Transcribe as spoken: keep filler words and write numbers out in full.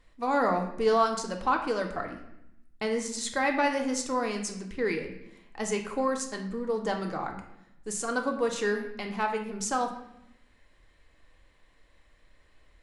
Varro belonged to the Popular Party and is described by the historians of the period as a coarse and brutal demagogue, the son of a butcher and having himself